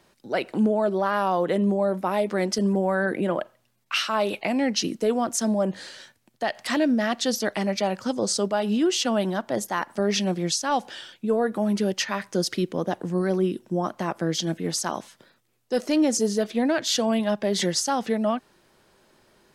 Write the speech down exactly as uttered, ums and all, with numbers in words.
like more loud and more vibrant and more, you know, high energy. They want someone that kind of matches their energetic level. So by you showing up as that version of yourself, you're going to attract those people that really want that version of yourself. The thing is, is if you're not showing up as yourself, you're not